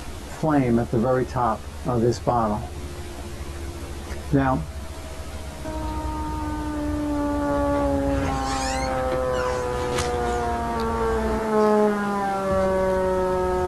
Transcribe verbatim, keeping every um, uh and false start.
flame at the very top of this bottle. Now,